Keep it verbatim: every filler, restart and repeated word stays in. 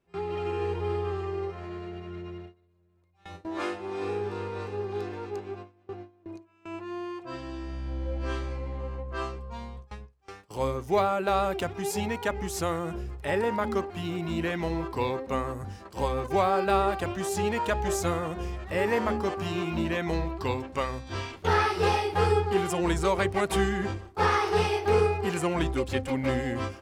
Revoilà Capucine et Capucin, elle est ma copine, il est mon copain. Revoilà Capucine et Capucin, elle est ma copine, il est mon copain. Voyez-vous, ils ont les oreilles pointues. Voyez-vous, ils ont les deux pieds tout nus.